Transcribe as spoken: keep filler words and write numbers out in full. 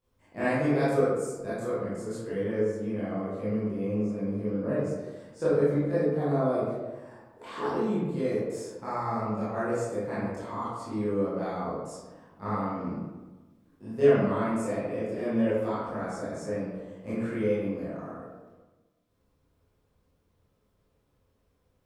And I think that's what's that's what makes us great as, you know, human beings and human race. So if you could kind of like, how do you get um, the artists to kind of talk to you about um, their mindset and their thought process in, in creating their art?